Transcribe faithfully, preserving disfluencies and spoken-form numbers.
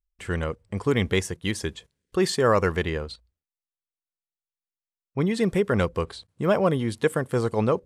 TrueNote, including basic usage, please see our other videos. When using paper notebooks, you might want to use different physical note